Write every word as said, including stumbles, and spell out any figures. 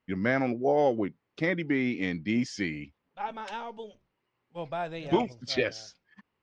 your man on the wall with Candy B in D C. Buy my album. Well, buy the album. Boost the chest.